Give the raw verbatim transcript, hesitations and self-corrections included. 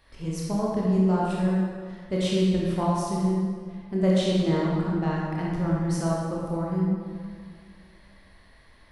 His fault that he loved her, that she had been false to him, and that she had now come back and thrown herself before him.